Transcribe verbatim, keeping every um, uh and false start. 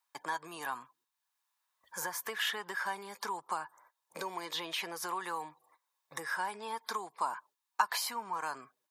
над миром. Застывшее дыхание трупа, думает женщина за рулем. Дыхание трупа. Оксюморон.